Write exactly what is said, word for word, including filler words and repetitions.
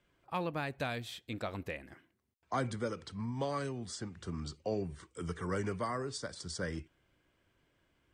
Allebei thuis in quarantaine. I've developed mild symptoms of the coronavirus, that's to say